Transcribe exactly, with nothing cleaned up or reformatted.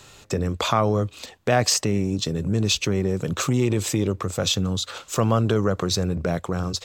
and empower backstage and administrative and creative theater professionals from underrepresented backgrounds